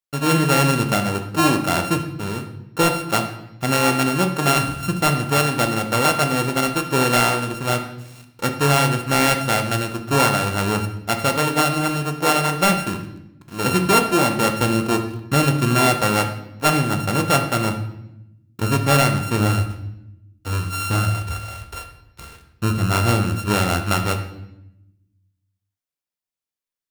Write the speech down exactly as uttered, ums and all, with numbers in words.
Ihmisen elinkaan ollut kuukausi sitten, koska hän ei ole mennyt nukkumaan saanut jollinpäivänä lapani ja sitten tyttöillä on sillä, että ihan jos mä jättää, että mä niinku kuolen ihan just. Että sä olikaan ihan niinku kuolevan väsi. Ja sit joku on tuossa niinku mennytkin maapalloa vahingossa nukahtanut ja sit herännyt sillä, mitä mä hengissä vielä, että mä tuot